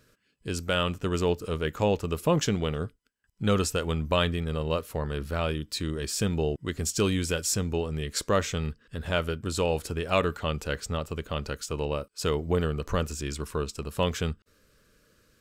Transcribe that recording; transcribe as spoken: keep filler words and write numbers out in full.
is bound the result of a call to the function winner. Notice that when binding in a let form a value to a symbol, we can still use that symbol in the expression and have it resolve to the outer context, not to the context of the let. So winner in the parentheses refers to the function.